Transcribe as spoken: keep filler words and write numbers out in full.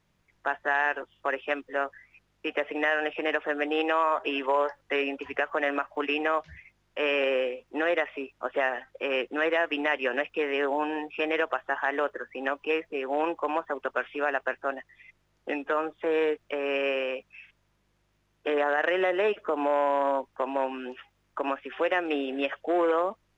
pasar, por ejemplo, si te asignaron el género femenino y vos te identificás con el masculino, eh, no era así, o sea, eh, no era binario, no es que de un género pasás al otro, sino que según cómo se autoperciba la persona. Entonces, eh, eh, agarré la ley como, como, como si fuera mi, mi escudo,